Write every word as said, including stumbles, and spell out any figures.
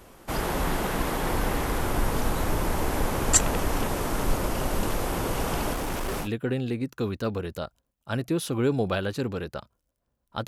आपलेकडेन लेगीत कविता बरयतां, आनी त्यो सगळ्यो मोबायलाचेर बरयतां. आतां